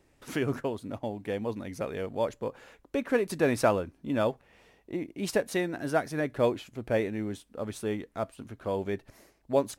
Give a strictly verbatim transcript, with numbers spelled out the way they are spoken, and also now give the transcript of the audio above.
field goals in the whole game. Wasn't exactly a watch, but big credit to Dennis Allen. You know, he, he stepped in as acting head coach for Peyton, who was obviously absent for COVID. Once